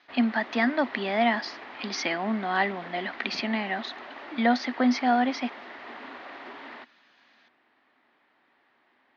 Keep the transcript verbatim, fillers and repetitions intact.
En Pateando Piedras, el segundo álbum de Los Prisioneros, los secuenciadores